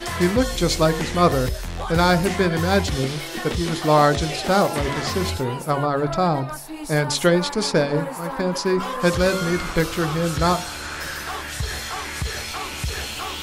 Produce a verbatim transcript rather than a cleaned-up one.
He looked just like his mother, and I had been imagining that he was large and stout like his sister, Elmira Todd. And strange to say, my fancy had led me to picture him not